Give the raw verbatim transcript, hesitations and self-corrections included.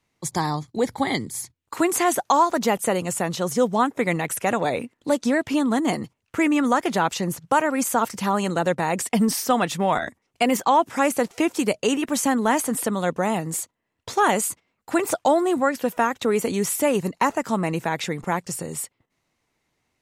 style with Quince. Quince has all the jet-setting essentials you'll want for your next getaway, like European linen, premium luggage options, buttery soft Italian leather bags, and so much more. And is all priced at fifty to eighty percent less than similar brands. Plus, Quince only works with factories that use safe and ethical manufacturing practices.